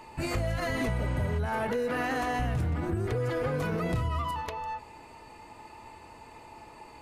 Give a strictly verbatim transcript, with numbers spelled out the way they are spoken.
தள்ளாடுற